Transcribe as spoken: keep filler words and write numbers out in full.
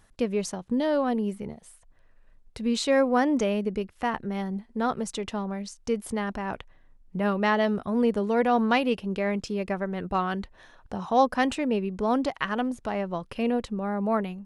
Give yourself no uneasiness. To be sure, one day the big fat man, not Mister Chalmers, did snap out, "No, madam, only the Lord Almighty can guarantee a government bond. The whole country may be blown to atoms by a volcano tomorrow morning.